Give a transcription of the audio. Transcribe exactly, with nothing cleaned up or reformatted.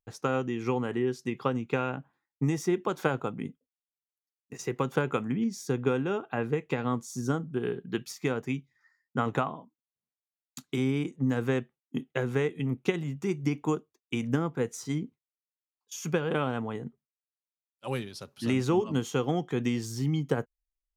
podcasteurs, des journalistes, des chroniqueurs. N'essayez pas de faire comme lui. N'essayez pas de faire comme lui. Ce gars-là avait quarante-six ans de, de psychiatrie dans le corps et n'avait, avait une qualité d'écoute et d'empathie supérieure à la moyenne. Ah oui, ça, ça Les autres ne seront que des imitateurs